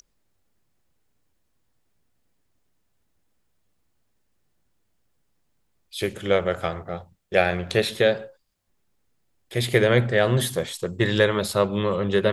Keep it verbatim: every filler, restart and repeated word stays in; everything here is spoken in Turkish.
Teşekkürler be kanka. Yani keşke keşke demek de yanlış da işte birileri mesela bunu önceden